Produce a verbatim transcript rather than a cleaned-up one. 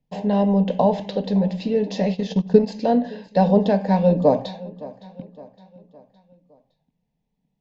Aufnahmen und Auftritte mit vielen tschechischen Künstlern, darunter Karel Gott.